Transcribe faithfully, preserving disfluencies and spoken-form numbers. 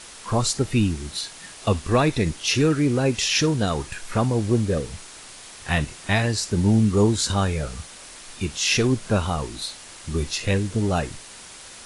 Across the fields, a bright and cheery light shone out from a window, and as the moon rose higher, it showed the house which held the light.